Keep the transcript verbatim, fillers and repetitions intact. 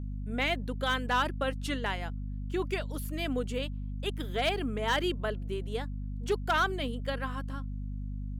मैं दुकानदार पर चिल्लाया क्योंकि उसने मुझे एक गैर मेयारी बल्ब दे दिया जो काम नहीं कर रहा था।